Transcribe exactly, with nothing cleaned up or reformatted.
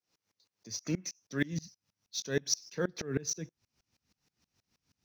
Distinct three stripes characteristic